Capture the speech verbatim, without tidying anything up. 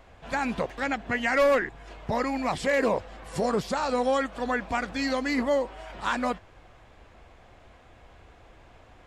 Tanto gana Peñarol por uno a cero, forzado gol como el partido mismo, anotó.